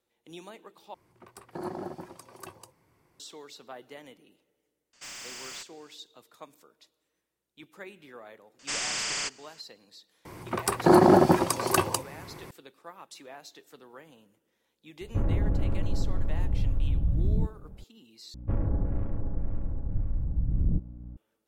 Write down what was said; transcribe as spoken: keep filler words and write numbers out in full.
And you might recall a source of identity. They were a source of comfort. You prayed to your idol. You asked it for blessings. You asked it for, you asked it for the crops. You asked it for the rain. You didn't dare take any sort of action, be it war or peace.